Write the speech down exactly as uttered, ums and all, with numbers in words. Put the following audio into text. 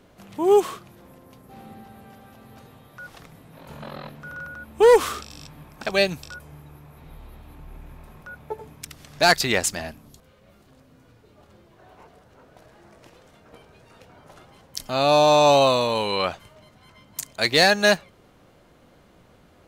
Whew. Whew. I win. Back to Yes Man. Oh. Again?